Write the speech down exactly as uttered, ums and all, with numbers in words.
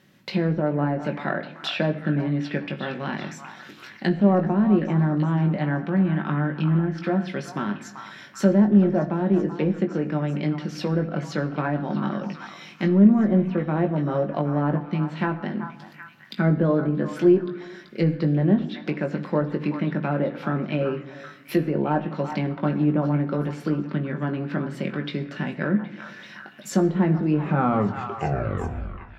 tears our lives apart, shreds the manuscript of our lives. And so our body and our mind and our brain are in a stress response. So that means our body is basically going into sort of a survival mode. And when we're in survival mode, a lot of things happen. Our ability to sleep is diminished because, of course, if you think about it from a physiological standpoint, you don't want to go to sleep when you're running from a saber-toothed tiger. Sometimes we have...